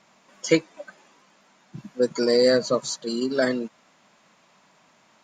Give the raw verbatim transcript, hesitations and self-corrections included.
Thick, with layers of steel and